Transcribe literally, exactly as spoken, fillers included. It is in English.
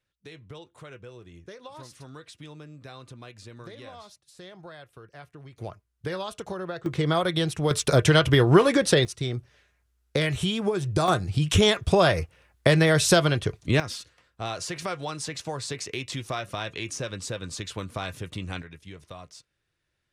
they've built credibility. They lost from, from Rick Spielman down to Mike Zimmer. They yes. lost Sam Bradford after week one. They lost a quarterback who came out against what uh, turned out to be a really good Saints team, and he was done. He can't play, and they are seven and two. Yes. Uh, six five one, six four six, eight two five five, eight seven seven, six one five, fifteen hundred if you have thoughts.